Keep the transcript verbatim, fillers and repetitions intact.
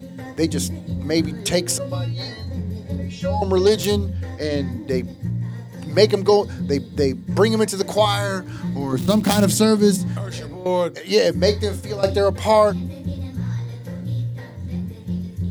they just maybe take somebody in, they show them religion, and they make them go, they, they bring them into the choir or some kind of service. Board. Yeah, make them feel like they're a part.